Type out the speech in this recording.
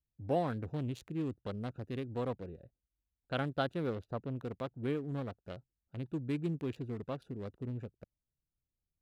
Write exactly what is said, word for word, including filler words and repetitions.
Bond हो निश्क्रीय उत्पन्नाखातीर एक बरो पर्याय. कारण ताचें वेवस्थापन करपाक वेळ उणो लागता आनी तूं बेगीन पयशे जोडपाक सुरवात करूंक शकता.